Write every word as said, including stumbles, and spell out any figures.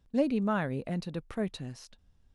Lady Myrie entered a protest.